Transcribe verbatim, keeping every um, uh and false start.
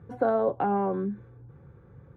So, um,